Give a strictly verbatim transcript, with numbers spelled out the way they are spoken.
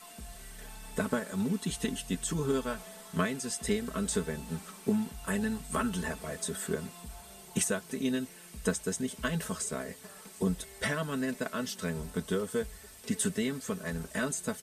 Dabei ermutigte ich die Zuhörer, mein System anzuwenden, um einen Wandel herbeizuführen. Ich sagte ihnen, dass das nicht einfach sei und permanenter Anstrengung bedürfe, die zudem von einem ernsthaften